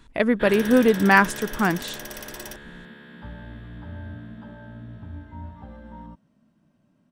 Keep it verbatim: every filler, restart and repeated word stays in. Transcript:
Everybody hooted Master Punch.